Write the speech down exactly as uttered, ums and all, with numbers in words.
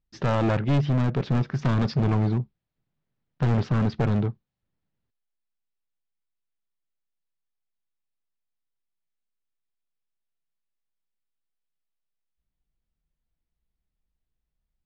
Estaba larguísima de personas que estaban haciendo lo mismo. También lo estaban esperando.